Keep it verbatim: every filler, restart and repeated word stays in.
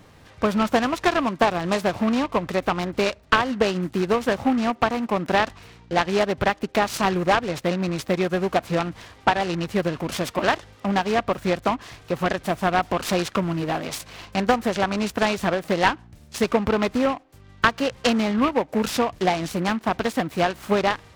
Pues nos tenemos que remontar al mes de junio, concretamente al veintidós de junio, para encontrar la guía de prácticas saludables del Ministerio de Educación para el inicio del curso escolar. Una guía, por cierto, que fue rechazada por seis comunidades. Entonces, la ministra Isabel Celaá se comprometió a que en el nuevo curso la enseñanza presencial fuera